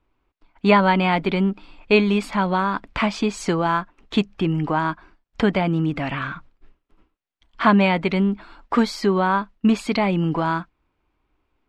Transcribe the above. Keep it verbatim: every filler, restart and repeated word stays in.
야완의 아들은 엘리사와 다시스와 기띔과 도다님이더라. 함의 아들은 구스와 미스라임과